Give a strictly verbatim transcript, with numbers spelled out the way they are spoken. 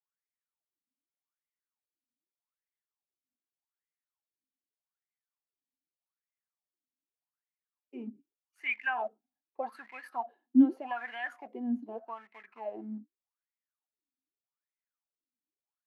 Sí, sí, claro, por supuesto. No sé, la verdad es que tienes razón, porque, mm,